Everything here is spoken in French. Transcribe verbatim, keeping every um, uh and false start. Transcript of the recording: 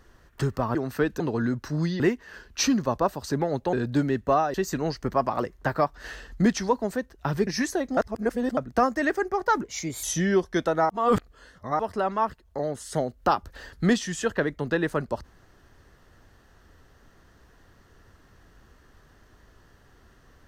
de parler en fait, entendre le pouille, tu ne vas pas forcément entendre de mes pas, sinon je peux pas parler, d'accord? Mais tu vois qu'en fait, avec juste avec moi, t'as un téléphone portable, je suis sûr que t'en as un, importe la marque, on s'en tape, mais je suis sûr qu'avec ton téléphone portable,